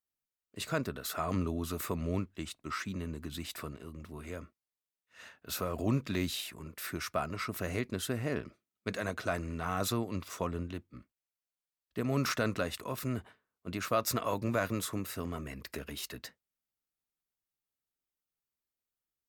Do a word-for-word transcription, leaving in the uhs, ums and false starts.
Ich kannte das harmlose, vom Mondlicht beschienene Gesicht von irgendwoher. Es war rundlich und für spanische Verhältnisse hell, mit einer kleinen Nase und vollen Lippen. Der Mund stand leicht offen und die schwarzen Augen waren zum Firmament gerichtet.